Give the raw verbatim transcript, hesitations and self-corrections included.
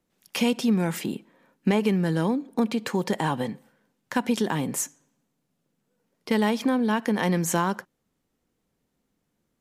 Katie Murphy, Megan Malone und die tote Erbin. Kapitel eins. Der Leichnam lag in einem Sarg